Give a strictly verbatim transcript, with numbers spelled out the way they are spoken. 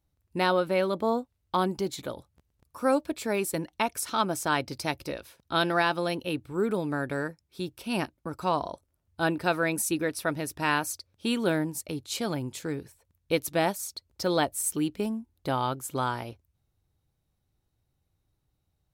Now available on digital. Crowe portrays an ex-homicide detective unraveling a brutal murder he can't recall. Uncovering secrets from his past, he learns a chilling truth. It's best to let sleeping dogs lie.